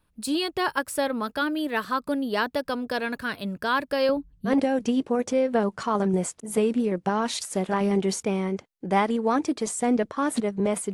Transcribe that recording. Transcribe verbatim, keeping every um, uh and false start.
जीअं त अक्सर मक़ामी रहाकुन या त कम करण खां इनकार कयो। Mundo Deportivo columnist Xavier Bosch said I understand that he wanted to send a positive message